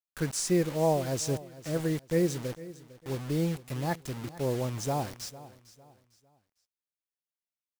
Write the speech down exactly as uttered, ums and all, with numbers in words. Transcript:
could see it all as if every phase of it were being enacted before one's eyes.